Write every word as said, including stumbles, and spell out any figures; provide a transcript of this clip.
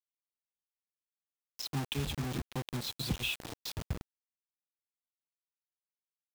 смотреть мэри поппинс возвращается